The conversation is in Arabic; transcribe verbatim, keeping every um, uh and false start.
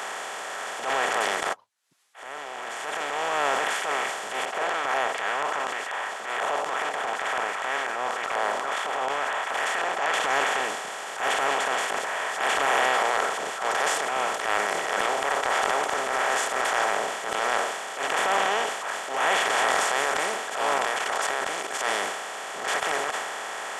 ده ما يطيب، فاهم؟ وبالذات ان هو ديكستر بيتكلم معاك، يعني هو كان بي- بيخاطبك انت كمتفرج، فاهم؟ اللي هو بيقيم نفسه، فهو فتحس ان انت عايش معاه الفيلم، عايش معاه المسلسل، عايش معاه الحياة. هو هو تحس ان هو يعني اللي هو برضه حلاوته ان انا حاسس ان انا فاهمه، ان انا انت فاهمه وعايش معاه. فهي دي اه هي الشخصية دي زي بشكل ما